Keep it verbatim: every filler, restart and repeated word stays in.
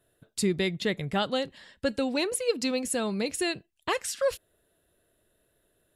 too big chicken cutlet, but the whimsy of doing so makes it extra